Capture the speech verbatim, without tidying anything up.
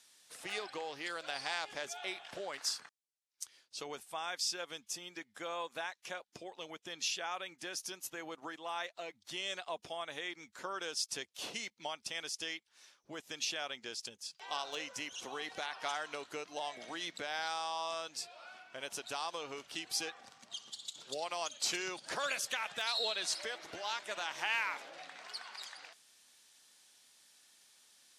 field goal here in the half, has eight points. So with five seventeen to go, that kept Portland within shouting distance. They would rely again upon Hayden Curtis to keep Montana State within shouting distance. Ali, deep three, back iron, no good, long rebound. And it's Adamu who keeps it one on two. Curtis got that one, his fifth block of the half.